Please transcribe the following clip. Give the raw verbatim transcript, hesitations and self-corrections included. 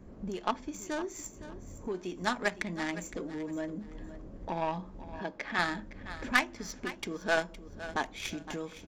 The officers, who did not recognize the woman or her car, tried to speak to her, but she drove